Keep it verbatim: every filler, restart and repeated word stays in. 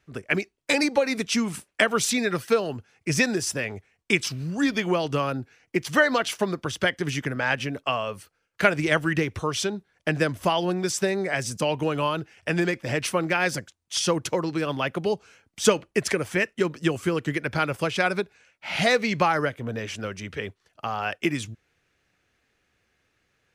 I mean, anybody that you've ever seen in a film is in this thing. It's really well done. It's very much from the perspective, as you can imagine, of kind of the everyday person and them following this thing as it's all going on. And they make the hedge fund guys like so totally unlikable. So it's going to fit. You'll you'll feel like you're getting a pound of flesh out of it. Heavy buy recommendation, though, G P. Uh, it is